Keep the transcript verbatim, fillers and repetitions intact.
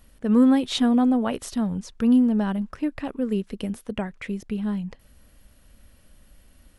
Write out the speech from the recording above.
The moonlight shone on the white stones, bringing them out in clear-cut relief against the dark trees behind.